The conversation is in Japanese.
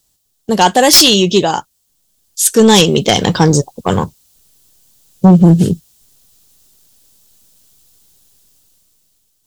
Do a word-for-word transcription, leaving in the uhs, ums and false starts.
なんか新しい雪が少ないみたいな感じなのかな。うんうんうん。